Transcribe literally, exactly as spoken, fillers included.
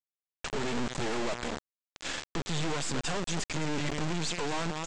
toward a nuclear weapon. But the U S intelligence community believes Iran